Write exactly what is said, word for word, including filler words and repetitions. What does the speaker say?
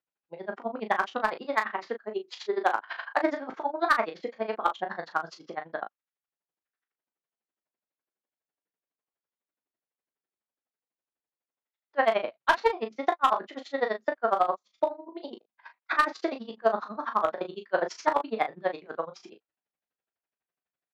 里面的蜂蜜拿出来依然还是可以吃的，而且这个蜂蜡也是可以保存很长时间的。对，而且你知道，就是这个蜂蜜，它是一个很好的一个消炎的一个东西。